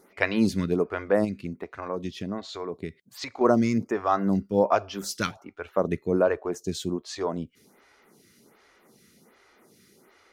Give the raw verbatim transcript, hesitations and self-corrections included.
meccanismo dell'open banking, tecnologici e non solo, che sicuramente vanno un po' aggiustati per far decollare queste soluzioni.